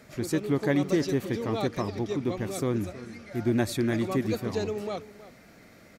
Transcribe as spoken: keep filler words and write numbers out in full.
Cette localité était fréquentée par beaucoup de personnes et de nationalités différentes.